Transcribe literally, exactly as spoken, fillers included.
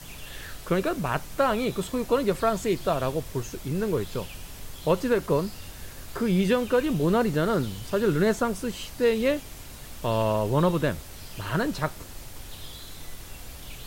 그러니까 마땅히 그 소유권은 이제 프랑스에 있다라고 볼 수 있는 거였죠. 어찌됐건 그 이전까지 모나리자는 사실 르네상스 시대의 어, 원 오브 댐 많은 작품